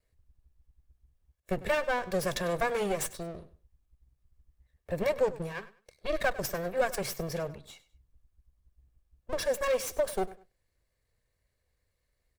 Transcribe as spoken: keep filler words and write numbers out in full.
Wyprawa do zaczarowanej jaskini. Pewnego dnia Lilka postanowiła coś z tym zrobić. Muszę znaleźć sposób,